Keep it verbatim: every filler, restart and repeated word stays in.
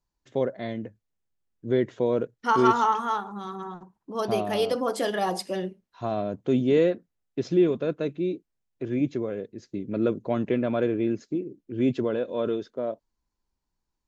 For and, wait for हाँ हाँ हाँ ट्विस्ट। हाँ हाँ हाँ, बहुत देखा, ये तो हाँ बहुत चल रहा है आजकल। हाँ, तो ये इसलिए होता है ताकि रीच बढ़े इसकी, मतलब कंटेंट हमारे रील्स की रीच बढ़े और उसका